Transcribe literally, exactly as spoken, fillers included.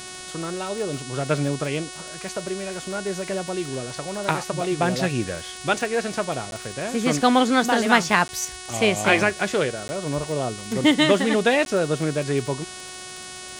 sonant l'àudio, doncs vosaltres aneu traient aquesta primera que ha sonat és d'aquella pel·lícula, la segona d'aquesta ah, pel·lícula. Van seguides. Van seguides sense parar, de fet, eh? Sí, sí, Són... és com els nostres vale, mashups. Oh. Sí, sí. Ah, exacte, això era, veus? No recordava el nom. Doncs dos minutets, dos minutets i poc...